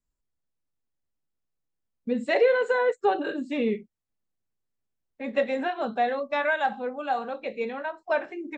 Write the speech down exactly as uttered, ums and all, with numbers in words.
¿En serio no sabes conducir? Si te piensas montar en un carro a la Fórmula Uno que tiene una fuerza